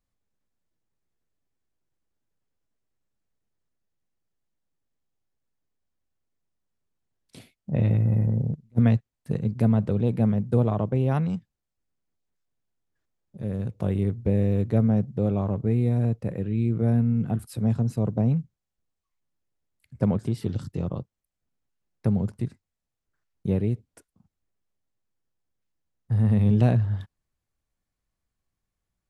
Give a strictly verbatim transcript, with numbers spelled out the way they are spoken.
آه، جامعة الجامعة الدولية، جامعة الدول العربية يعني. آه، طيب، آه، جامعة الدول العربية تقريبا ألف وتسعمية وخمسة وأربعين. انت ما قلتليش الاختيارات. انت ما قلت لي. يا ريت. لا.